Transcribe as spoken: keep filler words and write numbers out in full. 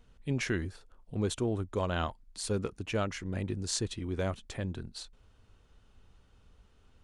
In truth, almost all had gone out, so that the judge remained in the city without attendance.